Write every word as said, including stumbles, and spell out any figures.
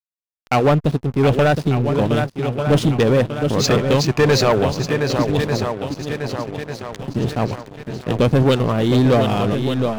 Aguanta setenta y dos horas sin comer, no sin beber. Exacto. Si tienes agua, si tienes agua, si tienes agua, si tienes agua, si tienes agua. Entonces, bueno, ahí lo